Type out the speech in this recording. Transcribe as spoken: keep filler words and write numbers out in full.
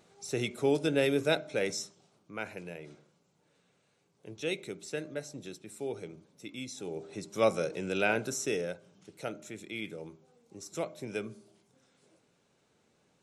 So he called the name of that place Mahanaim. And Jacob sent messengers before him to Esau, his brother, in the land of Seir, the country of Edom, instructing them,